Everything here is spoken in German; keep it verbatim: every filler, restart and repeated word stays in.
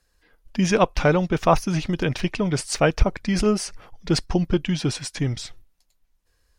Diese Abteilung befasste sich mit der Entwicklung des Zweitakt-Diesels und des Pumpe-Düse-Systems.